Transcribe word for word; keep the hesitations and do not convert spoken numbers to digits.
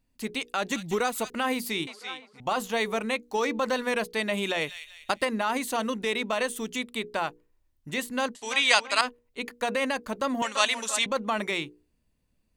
ਸਥਿਤੀ ਅੱਜ ਇੱਕ ਬੁਰਾ ਸੁਪਨਾ ਹੀ ਸੀ। ਬੱਸ ਡਰਾਈਵਰ ਨੇ ਕੋਈ ਬਦਲਵੇਂ ਰਸਤੇ ਨਹੀਂ ਲਏ ਅਤੇ ਨਾ ਹੀ ਸਾਨੂੰ ਦੇਰੀ ਬਾਰੇ ਸੂਚਿਤ ਕੀਤਾ, ਜਿਸ ਨਾਲ ਪੂਰੀ ਯਾਤਰਾ ਇੱਕ ਕਦੇ ਨਾ ਖ਼ਤਮ ਹੋਣ ਵਾਲੀ ਮੁਸੀਬਤ ਬਣ ਗਈ।